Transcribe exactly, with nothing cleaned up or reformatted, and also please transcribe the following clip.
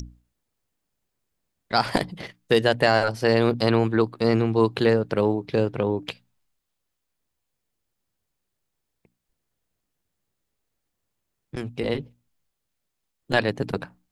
Ay, entonces ya te vas en un, en un, blu- en un bucle, otro bucle, otro bucle. Ok, dale, te toca.